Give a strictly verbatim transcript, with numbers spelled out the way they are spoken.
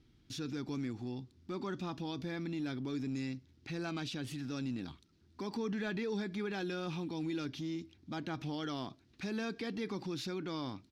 说的过没活，不过怕跑拍没你那个包子呢，拍了嘛下死到你呢啦。ก็โคดูดาเดโอเฮกิวดาเลฮ่องกงวิลอคีบาตาพอดอเพลเกเตก็โคเซอดอ